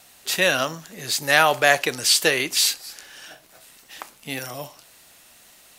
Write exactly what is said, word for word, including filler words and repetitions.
Tim is now back in the States, you know,